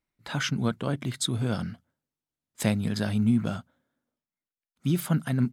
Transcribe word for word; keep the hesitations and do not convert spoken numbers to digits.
Taschenuhr deutlich zu hören. Thaniel sah hinüber. Wie von einem